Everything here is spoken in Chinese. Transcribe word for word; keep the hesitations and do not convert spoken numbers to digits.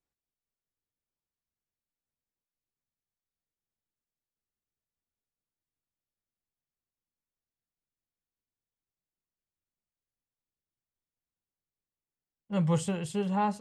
嗯，不是，是他